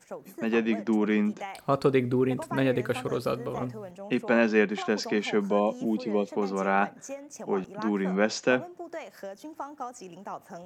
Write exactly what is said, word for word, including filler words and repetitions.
Negyedik Durint. Hatodik Durint, negyedik a sorozatban van. Éppen ezért is lesz később a úgy hivatkozva rá, hogy Durin veszte.